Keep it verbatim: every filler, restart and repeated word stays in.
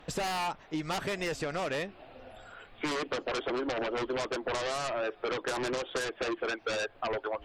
esa imagen y ese honor, ¿eh? Sí, pues por eso mismo, como es la última temporada, espero que al menos sea diferente a lo que hemos